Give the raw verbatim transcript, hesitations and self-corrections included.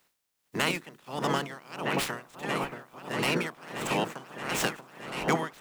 Now you can call them on your auto insurance too. Name your plan call from Progressive. It works